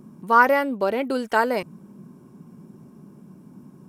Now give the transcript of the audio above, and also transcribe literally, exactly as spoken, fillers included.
वाऱ्यान बरें डुलतालें.